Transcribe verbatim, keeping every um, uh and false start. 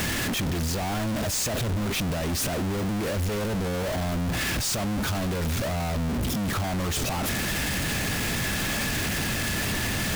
to design a set of merchandise that will be available on some kind of um, e-commerce platform.